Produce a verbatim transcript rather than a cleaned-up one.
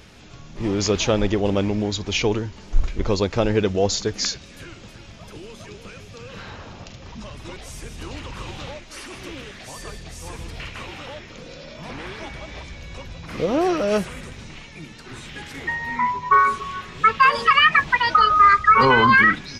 He was uh, trying to get one of my normals with the shoulder because I counter hit at wall sticks. Ah. Oh, geez.